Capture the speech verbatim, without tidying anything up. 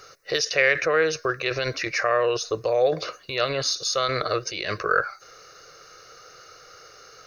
His territories were given to Charles the Bald, youngest son of the emperor.